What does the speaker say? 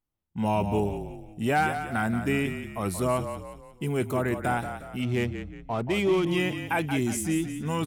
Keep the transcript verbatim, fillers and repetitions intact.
ma ọ bụ ya na ndị ọzọ inwekọrịta ihe. Ọ dịghị onye a ga-esi n'ụzọ